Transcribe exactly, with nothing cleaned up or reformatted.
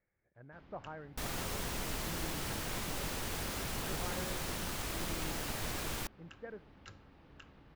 And that's the hiring process. Instead of